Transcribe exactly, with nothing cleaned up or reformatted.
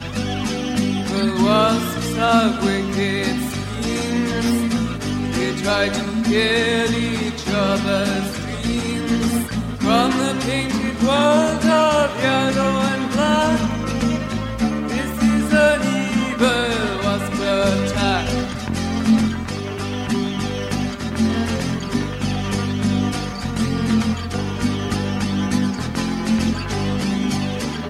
The wasps are wicked schemes. They try to kill each other's dreams. From the painted world of yellow and black, this is an evil wasp attack.